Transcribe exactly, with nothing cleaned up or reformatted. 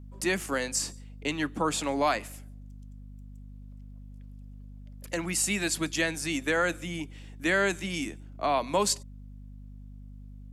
difference in your personal life. And we see this with Gen Z. They're the, they're the uh, most